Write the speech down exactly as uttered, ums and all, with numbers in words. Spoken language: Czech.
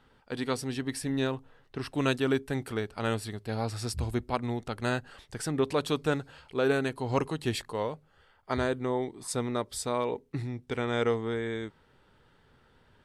A říkal jsem, že bych si měl trošku nadělit ten klid. A najednou si říkal, já zase z toho vypadnu, tak ne. Tak jsem dotlačil ten leden jako horko těžko a najednou jsem napsal trenérovi,